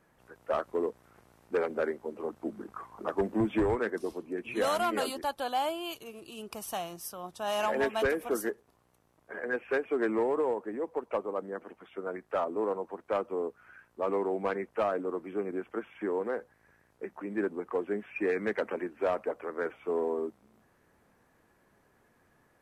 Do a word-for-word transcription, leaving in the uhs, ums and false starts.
spettacolo deve andare incontro al pubblico. La conclusione è che dopo dieci Loro anni... Loro hanno aiutato lei in che senso? Cioè era un nel momento senso forse... che, nel senso che loro, che io ho portato la mia professionalità, loro hanno portato la loro umanità e il loro bisogno di espressione, e quindi le due cose insieme, catalizzate attraverso